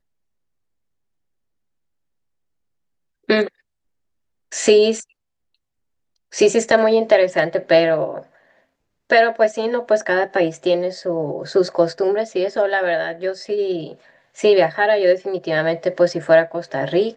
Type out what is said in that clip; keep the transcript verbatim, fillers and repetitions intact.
Mm, sí, s sí, sí está muy interesante, pero pero, pues sí, no, pues cada país tiene su sus costumbres y eso, la verdad, yo sí si viajara, yo definitivamente, pues, si fuera a Costa Rica.